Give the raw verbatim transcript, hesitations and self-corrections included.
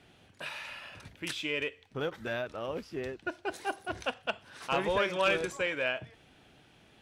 Appreciate it. Flip that. Oh shit. I've always wanted to say that.